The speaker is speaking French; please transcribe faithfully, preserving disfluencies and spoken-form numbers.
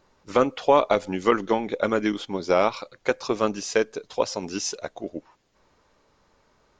vingt-trois avenue Wolfgang Amadeus Mozart, quatre-vingt-dix-sept, trois cent dix à Kourou